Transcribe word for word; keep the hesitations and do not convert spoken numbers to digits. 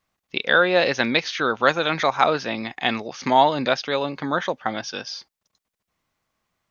The area is a mixture of residential housing and small industrial and commercial premises.